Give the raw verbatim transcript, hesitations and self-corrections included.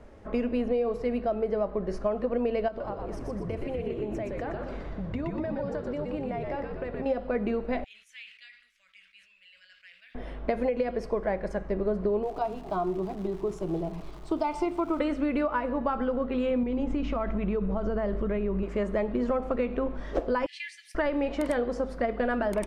Forty rupees में उससे भी कम में जब आपको डिस्काउंट के ऊपर मिलेगा तो आप इसको डेफिनेटली इनसाइड का ड्यूप मैं बोल सकती हूँ कि नायका प्रेपनी आपका ड्यूप है, इनसाइड का टू फोर्टी रुपीज़ में मिलने वाला प्राइमर, डेफिनेटली आप इसको ट्राई कर सकते हैं बिकॉज दोनों का ही काम जो है बिल्कुल सिमिलर है। So that's it for today's video. I hope आप लोगों के लिए मिनी सी शॉर्ट वीडियो बहुत ज़्यादा हेल्पफुल रही होगी। Face then please don't forget to like share subscribe, make sure channel को सब्सक्राइब करना, बेल बटन